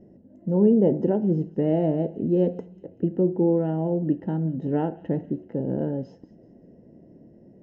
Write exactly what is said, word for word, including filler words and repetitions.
Knowing that drugs is bad, yet people go around become drug traffickers.